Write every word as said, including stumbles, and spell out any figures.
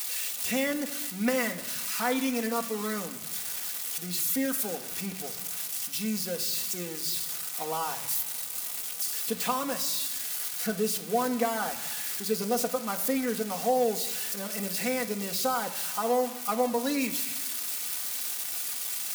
Ten men hiding in an upper room. These fearful people. Jesus is alive. To Thomas, this one guy who says, unless I put my fingers in the holes in his hand and his side, I won't, I won't believe.